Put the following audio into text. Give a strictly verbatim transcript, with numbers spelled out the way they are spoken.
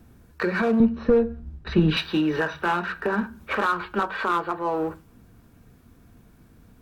Krhanice, příští zastávka Chrást nad Sázavou.